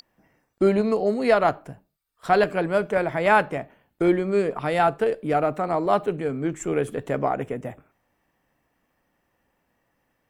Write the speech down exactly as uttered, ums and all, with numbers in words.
Ölümü o mu yarattı? Halakal mevte vel hayate. Ölümü, hayatı yaratan Allah'tır diyor Mülk suresinde Tebareke'de.